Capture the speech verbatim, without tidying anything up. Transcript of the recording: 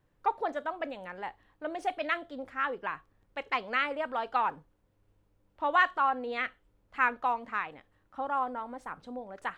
ก็ควรจะต้องเป็นอย่างนั้นแหละแล้วไม่ใช่ไปนั่งกินข้าวอีกล่ะไปแต่งหน้าให้เรียบร้อยก่อนเพราะว่าตอนนี้ทางกองถ่ายเนี่ยเขารอน้องมาสามชั่วโมงแล้วจ้ะ